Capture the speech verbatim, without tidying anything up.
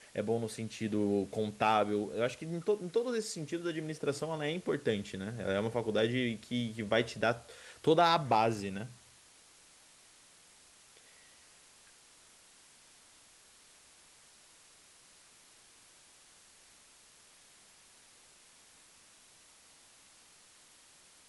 é bom no sentido contábil. Eu acho que em, to, em todos esses sentidos a administração ela é importante, né? Ela é uma faculdade que, que vai te dar toda a base, né?